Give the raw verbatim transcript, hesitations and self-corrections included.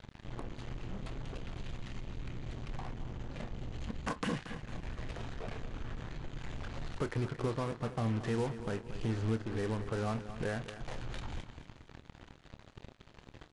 But can you put clothes on it on the table? Like, can you just lift the table and put it on there?